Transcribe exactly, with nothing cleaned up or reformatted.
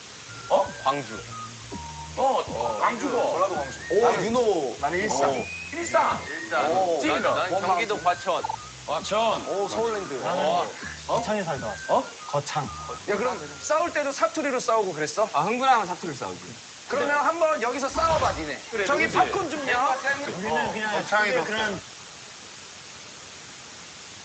어? 광주. 어, 어 광주고. 전라도 광주. 오, 윤호. 나는 일산. 오. 일산. 일산. 찌는. 난 경기도 과천. 과천. 오, 서울랜드. 어. 거창에 살다 왔어. 어? 거창. 야, 그럼 싸울 때도 사투리로 싸우고 그랬어? 아, 흥분하면 사투리로 싸우지. 그러면 그래. 한번 여기서 싸워봐, 니네. 그래, 저기 그렇지. 팝콘 좀요. 여기는 그냥 거창에서 그냥